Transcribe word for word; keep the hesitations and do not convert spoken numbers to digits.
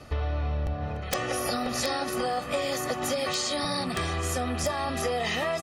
Sometimes love is addiction. Sometimes it hurts.